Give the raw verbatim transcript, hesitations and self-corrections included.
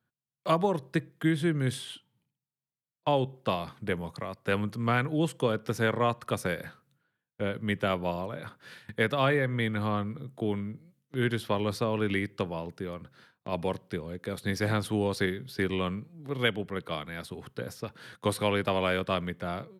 aborttikysymys auttaa demokraatteja, mutta mä en usko, että se ratkaisee mitään vaaleja. Et aiemminhan, kun Yhdysvalloissa oli liittovaltion aborttioikeus, niin sehän suosi silloin republikaaneja suhteessa, koska oli tavallaan jotain, mitä